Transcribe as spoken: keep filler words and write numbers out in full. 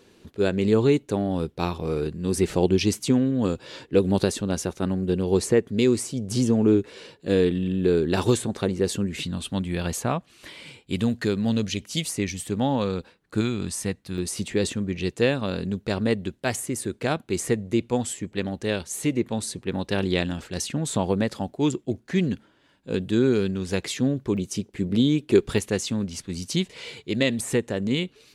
On peut améliorer tant par euh, nos efforts de gestion, euh, l'augmentation d'un certain nombre de nos recettes, mais aussi, disons-le, euh, le, la recentralisation du financement du R S A. Et donc, euh, mon objectif, c'est justement euh, que cette situation budgétaire euh, nous permette de passer ce cap et cette dépense supplémentaire, ces dépenses supplémentaires liées à l'inflation, sans remettre en cause aucune de nos actions politiques publiques, prestations, dispositifs. Et même cette année,